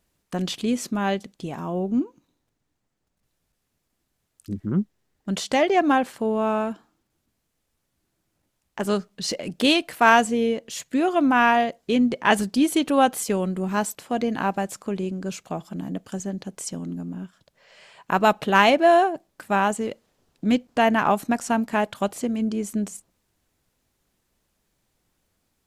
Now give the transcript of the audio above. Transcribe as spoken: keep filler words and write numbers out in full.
Dann schließ mal die Augen Mhm. und stell dir mal vor, also sch- geh quasi, spüre mal in, also die Situation, du hast vor den Arbeitskollegen gesprochen, eine Präsentation gemacht, aber bleibe quasi mit deiner Aufmerksamkeit trotzdem in diesen